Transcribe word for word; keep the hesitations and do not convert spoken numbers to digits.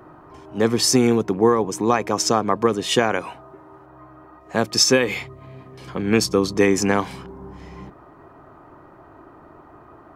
never seeing what the world was like outside my brother's shadow. Have to say, I miss those days now.